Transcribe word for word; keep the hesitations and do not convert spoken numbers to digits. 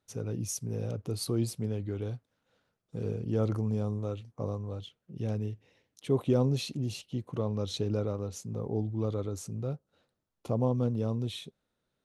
Mesela ismine hatta soy ismine göre e, yargılayanlar falan var. Yani çok yanlış ilişki kuranlar şeyler arasında, olgular arasında tamamen yanlış